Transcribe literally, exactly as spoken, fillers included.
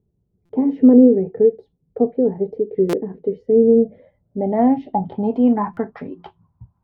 Cash Money Records' popularity grew after signing Minaj and Canadian rapper Drake.